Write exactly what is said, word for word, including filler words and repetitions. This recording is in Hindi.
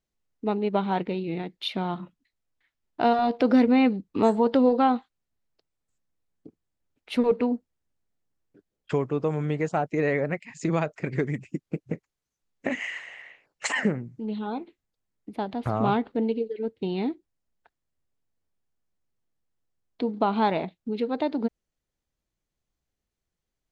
मम्मी बाहर गई है, अच्छा। अ, तो घर में वो तो होगा, छोटू। छोटू तो मम्मी के साथ ही रहेगा ना, कैसी बात कर रही हो दीदी। निहार, ज्यादा हाँ। स्मार्ट बनने की जरूरत नहीं है। तू बाहर है, मुझे पता है तू घर।